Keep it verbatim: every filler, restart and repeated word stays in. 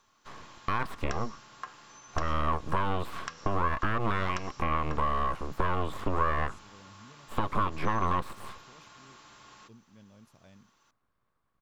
asking uh, those who are online and uh, those who are so-called journalists